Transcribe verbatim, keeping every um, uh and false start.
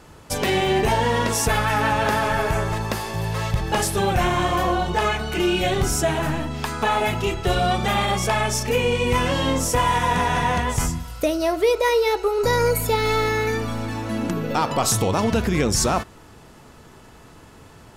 Esperança, Pastoral da Criança, para que todas as crianças tenham vida em abundância. A Pastoral da Criança